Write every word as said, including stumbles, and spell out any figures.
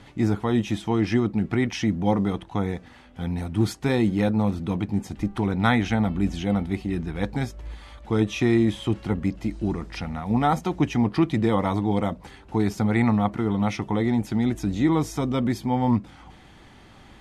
i zahvaljujući svojoj životnoj priči i borbe od koje ne odustaje, jedna od dobitnica titule Najžena, Blic žena dve hiljade devetnaeste, koja će i sutra biti uročena. U nastavku ćemo čuti deo razgovora koji je sa Marinom napravila naša koleginica Milica Đilas, da bismo vam